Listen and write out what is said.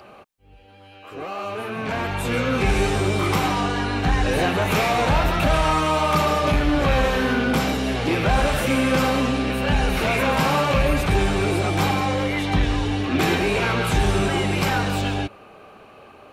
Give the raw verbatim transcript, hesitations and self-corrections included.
Crawling back to you. Ever thought of calling when you're out of field? Cause I always do. Maybe I'm too